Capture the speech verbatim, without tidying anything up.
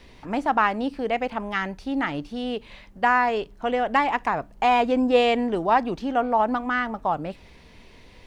ไม่สบายนี่คือได้ไปทำงานที่ไหนที่ได้เขาเรียกว่าได้อากาศแบบแอร์เย็นๆหรือว่าอยู่ที่ร้อนๆมากๆมาก่อนไหม